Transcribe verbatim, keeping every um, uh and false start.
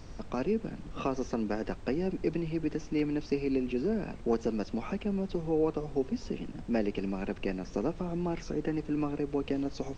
قريبا، خاصة بعد قيام ابنه بتسليم نفسه للجزائر وتمت محاكمته ووضعه في السجن. ملك المغرب كان استضاف عمار سعيداني في المغرب، وكانت صحف